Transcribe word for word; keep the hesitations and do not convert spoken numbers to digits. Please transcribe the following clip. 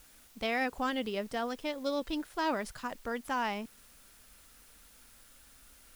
There a quantity of delicate little pink flowers caught Bert's eye.